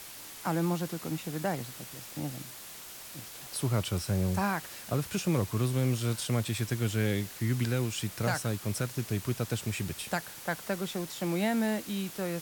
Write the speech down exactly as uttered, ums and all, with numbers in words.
Ale może tylko mi się wydaje, że tak jest. Nie wiem. Jeszcze. Słuchacze ocenią. Tak. Ale w przyszłym roku rozumiem, że trzymacie się tego, że jubileusz i trasa tak. i koncerty, to i płyta też musi być. Tak, tak. Tego się utrzymujemy i to jest